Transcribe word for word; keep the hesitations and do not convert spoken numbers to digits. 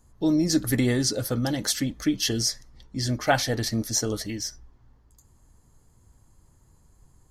All music videos are for Manic Street Preachers using Crash editing facilities.